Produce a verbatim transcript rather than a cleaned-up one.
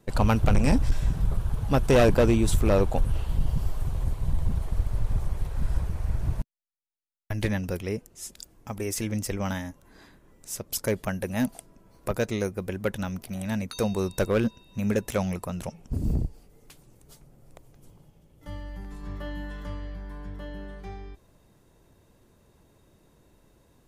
Comment பண்ணுங்கள், மற்ற யாருக்காவது யூஸ்ஃபுல்லாக இருக்கும். நன்றி நண்பர்களே. அப்படியே செல்வின் செல்வானை சப்ஸ்கிரைப் பண்ணிட்டுங்க. பக்கத்தில் இருக்க பெல் பட்டன் அமைக்கினீங்கன்னா நித்தம் போது தகவல் நிமிடத்தில் உங்களுக்கு வந்துடும்.